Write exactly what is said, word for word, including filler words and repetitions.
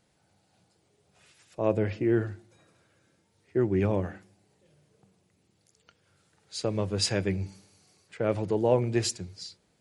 Father, here, here we are. Some of us having traveled a long distance